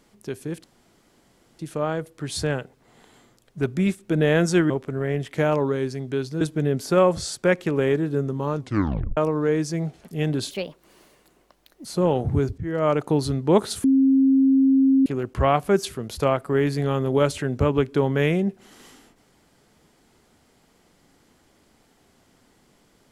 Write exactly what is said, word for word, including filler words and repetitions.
to fifty-five percent. The Beef Bonanza open range cattle raising business has been himself speculated in the Montana cattle raising industry. So, with periodicals and books, particular profits from stock raising on the Western public domain,